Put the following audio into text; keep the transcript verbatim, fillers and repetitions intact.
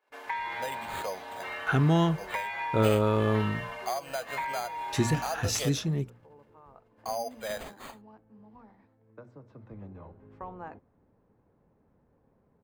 اما چیز اصلیش اینه